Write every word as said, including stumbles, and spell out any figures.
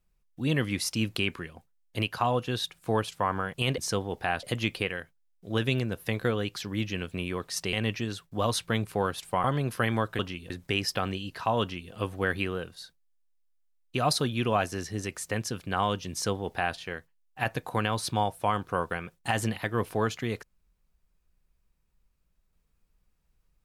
We interview Steve Gabriel, an ecologist, forest farmer, and silvopastoral educator living in the Finger Lakes region of New York State. Manages Wellspring Forest Farming Framework is based on the ecology of where he lives. He also utilizes his extensive knowledge in silvopasture at the Cornell Small Farm Program as an agroforestry